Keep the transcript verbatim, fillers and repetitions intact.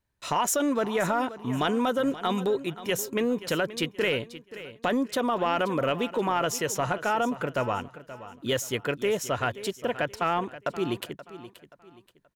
हासन्वर्यः मन्मदन् अम्बु इत्यस्मिन् चलच्चित्रे पञ्चमवारं रविकुमारस्य सहकारं कृतवान्, यस्य कृते सः चित्रकथाम् अपि लिखितवान्।